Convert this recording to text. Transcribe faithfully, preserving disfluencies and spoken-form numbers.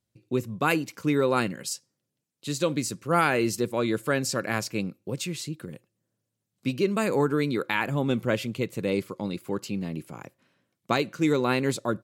with Bite clear aligners. Just don't be surprised if all your friends start asking, what's your secret? Begin by ordering your at-home impression kit today for only fourteen ninety-five dollars. Bite clear aligners are